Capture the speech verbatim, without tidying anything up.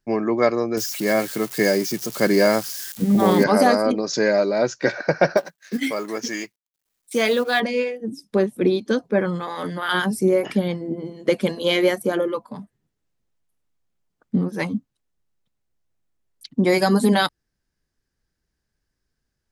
como un lugar donde esquiar, creo que ahí sí tocaría como No, o viajar sea, a, sí, no sé, a Alaska o algo así. sí hay lugares pues fritos, pero no, no así de que, de que nieve así a lo loco. No sé. Yo digamos una,